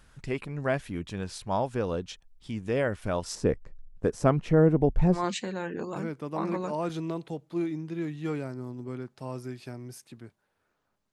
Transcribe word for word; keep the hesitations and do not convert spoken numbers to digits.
Taking refuge in a small village, he there fell sick. That some charitable peasant Aman şeyler yiyorlar. Evet, adam direkt Mangalar. ağacından topluyor, indiriyor, yiyor yani onu böyle tazeyken mis gibi.